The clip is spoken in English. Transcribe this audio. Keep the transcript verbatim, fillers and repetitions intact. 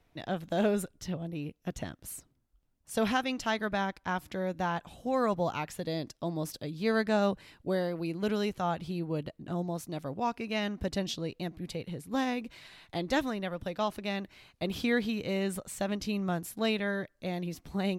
of those twenty attempts. So having Tiger back after that horrible accident almost a year ago, where we literally thought he would almost never walk again, potentially amputate his leg, and definitely never play golf again. And here he is seventeen months later, and he's playing